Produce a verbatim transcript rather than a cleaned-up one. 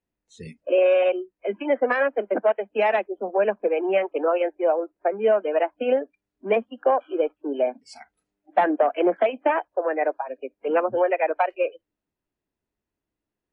Sí. El, el fin de semana se empezó a testear aquellos vuelos que venían, que no habían sido aún suspendidos, de Brasil, México y de Chile. Exacto. Tanto en Ezeiza como en Aeroparque. Tengamos en cuenta que Aeroparque